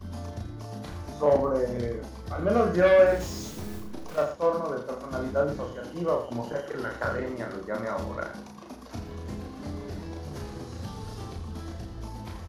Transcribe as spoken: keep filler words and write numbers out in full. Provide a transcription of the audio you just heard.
sobre, al menos yo, es trastorno de personalidad disociativa, o como sea que la academia lo llame ahora.